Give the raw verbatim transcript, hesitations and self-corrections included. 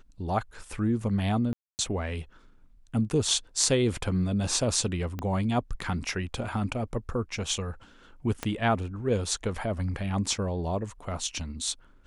Luck threw the man in his way, and this saved him the necessity of going up country to hunt up a purchaser, with the added risk of having to answer a lot of questions.